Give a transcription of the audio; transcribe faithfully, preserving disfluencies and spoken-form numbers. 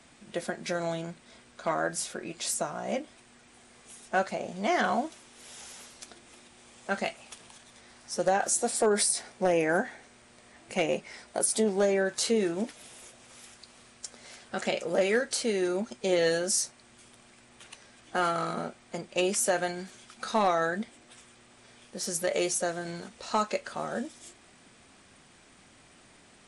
different journaling cards for each side. Okay, now, okay, so that's the first layer. Okay, let's do layer two. Okay, layer two is uh, an A seven card. This is the A seven pocket card.